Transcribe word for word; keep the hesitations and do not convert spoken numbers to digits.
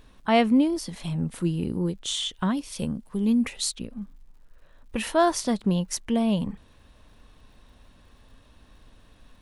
I have news of him for you which I think will interest you. But first let me explain.